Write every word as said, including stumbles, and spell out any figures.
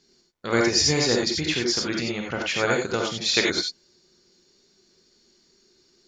В этой связи обеспечивать соблюдение прав человека должны все государства.